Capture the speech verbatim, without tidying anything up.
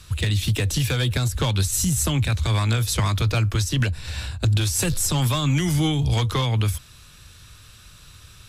Qualificatif avec un score de six cent quatre-vingt-neuf sur un total possible de sept cent vingt, nouveaux records de